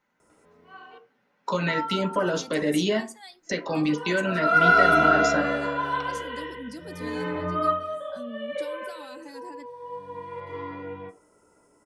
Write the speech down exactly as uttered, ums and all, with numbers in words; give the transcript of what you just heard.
Con el tiempo la hospedería se convirtió en una ermita hermosa.